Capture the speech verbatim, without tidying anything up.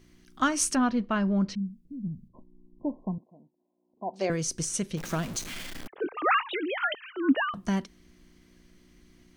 I started by wanting for something, not very specific, right? That